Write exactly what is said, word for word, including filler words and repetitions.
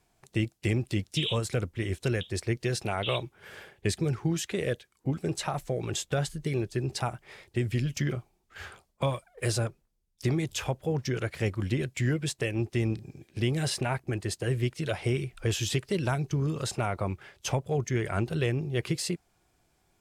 Det er ikke dem, det er ikke de ådsler, der bliver efterladt. Det er slet ikke det, jeg snakker om. Det skal man huske, at ulven tager formen. Størstedelen af det, den tager, det er vilde dyr. Og altså, det med et toprovdyr, der kan regulere dyrebestanden, det er en længere snak, men det er stadig vigtigt at have. Og jeg synes ikke, det er langt ude at snakke om toprovdyr i andre lande. Jeg kan ikke se